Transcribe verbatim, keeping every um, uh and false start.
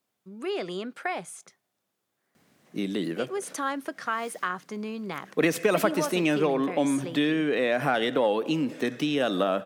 really impressed. I livet. It was time for Kai's afternoon nap. Och det spelar faktiskt ingen roll om du är här idag och inte delar